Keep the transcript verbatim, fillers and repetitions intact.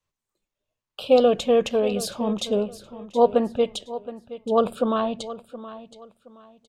Kalo Territory is home to open-pit wolframite.